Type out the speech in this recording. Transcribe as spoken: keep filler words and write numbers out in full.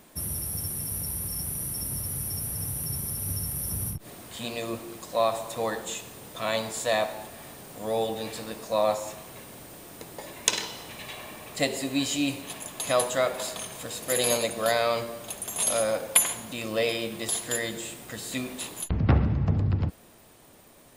Kinu cloth torch, pine sap rolled into the cloth. Tetsubishi caltrops for spreading on the ground, uh, delay, discourage pursuit.